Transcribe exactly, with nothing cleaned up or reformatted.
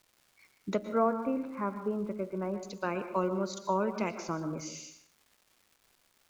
The proteins have been recognized by almost all taxonomists.